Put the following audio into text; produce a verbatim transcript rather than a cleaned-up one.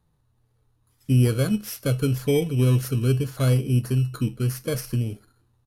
The events that unfold will solidify Agent Cooper's destiny.